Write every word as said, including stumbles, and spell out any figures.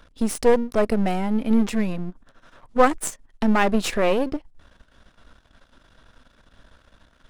He stood like a man in a dream. What? Am I betrayed?